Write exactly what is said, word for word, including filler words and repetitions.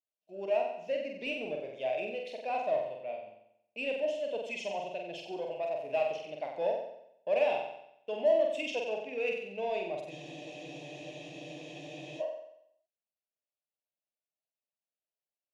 Κούρα δεν την πίνουμε, παιδιά. Είναι ξεκάθαρο αυτό το πράγμα. Είναι πώς είναι το τσίσο μας όταν είναι σκούρο, έχουν πάθει αφυδάτωση και είναι κακό. Ωραία. Το μόνο τσίσο το οποίο έχει νόημα στη